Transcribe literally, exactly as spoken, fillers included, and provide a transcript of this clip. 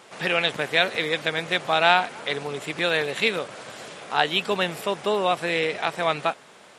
pero en especial, evidentemente, para el municipio de El Ejido. Allí comenzó todo hace, hace